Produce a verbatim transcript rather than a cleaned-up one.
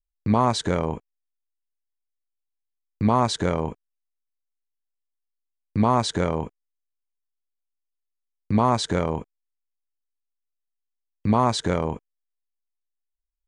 Moscow, Moscow, Moscow, Moscow, Moscow.